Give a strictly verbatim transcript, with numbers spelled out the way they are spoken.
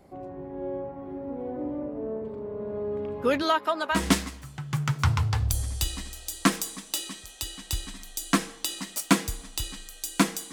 Good luck on the back.